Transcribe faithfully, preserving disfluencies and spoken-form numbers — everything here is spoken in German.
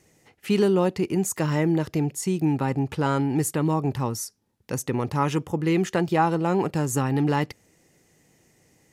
Viele Leute insgeheim nach dem Ziegenweidenplan Mister Morgenthaus. Das Demontageproblem stand jahrelang unter seinem Leid.